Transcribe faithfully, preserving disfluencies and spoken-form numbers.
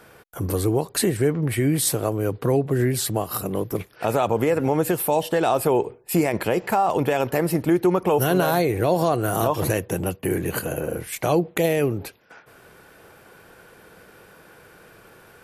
Und was auch war, wie beim Schiessen, kann man ja Probenschüsse machen, oder? Also, aber wie muss man sich das vorstellen? Also, Sie haben geredet und währenddem sind die Leute rumgelaufen? Nein, nein, nachher. nachher. Aber es hat dann natürlich äh, Stau gegeben und